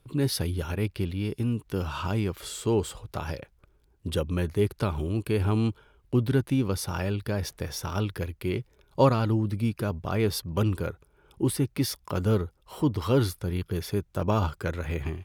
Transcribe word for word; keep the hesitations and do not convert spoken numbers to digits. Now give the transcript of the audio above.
اپنے سیارے کے لیے انتہائی افسوس ہوتا ہے جب میں دیکھتا ہوں کہ ہم قدرتی وسائل کا استحصال کر کے اور آلودگی کا باعث بن کر اسے کس قدر خود غرض طریقے سے تباہ کر رہے ہیں۔